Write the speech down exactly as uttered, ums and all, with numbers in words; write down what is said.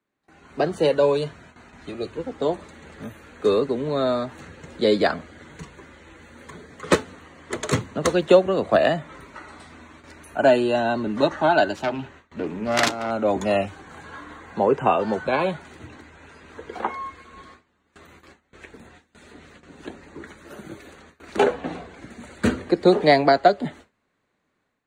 Bánh xe đôi chịu lực rất là tốt, cửa cũng uh, dày dặn, nó có cái chốt rất là khỏe. Ở đây uh, mình bóp khóa lại là xong, đựng uh, đồ nghề, mỗi thợ một cái. Kích thước ngang ba tấc.